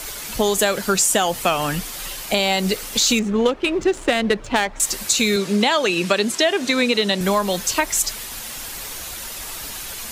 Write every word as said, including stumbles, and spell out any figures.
pulls out her cell phone and she's looking to send a text to Nellie, but instead of doing it in a normal text